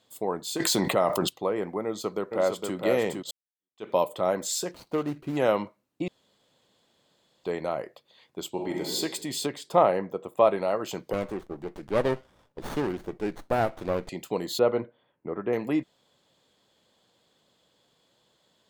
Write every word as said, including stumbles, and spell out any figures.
four and six in conference play and winners of their past two games. Tip-off time, six thirty p.m. Day night. This will be the sixty-sixth time that the Fighting Irish and Panthers will get together, a series that dates back to nineteen twenty-seven. Notre Dame leads